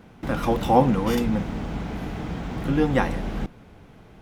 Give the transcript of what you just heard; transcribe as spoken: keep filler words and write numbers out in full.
แต่เขาท้องอยู่นะเว้ยมันก็เรื่องใหญ่